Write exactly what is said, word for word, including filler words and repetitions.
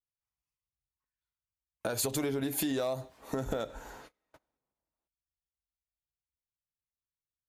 Ah, surtout les jolies filles, hein.